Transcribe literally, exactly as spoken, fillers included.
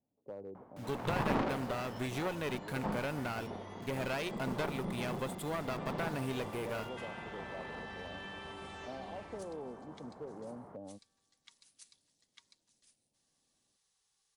ਗੁੱਦਾ ਡੈਕਟਮ ਦਾ visual ਨਿਰੀਖਣ ਕਰਨ ਨਾਲ ਗਹਿਰਾਈ ਅੰਦਰ ਲੁਕੀਆਂ ਵਸਤੂਆਂ ਦਾ ਪਤਾ ਨਹੀਂ ਲੱਗੇਗਾ।